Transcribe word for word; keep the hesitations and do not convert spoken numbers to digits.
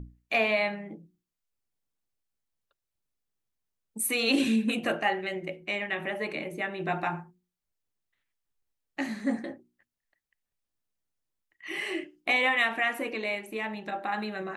Em, sí, totalmente. Era una frase que decía mi papá. Era una frase que le decía a mi papá a mi mamá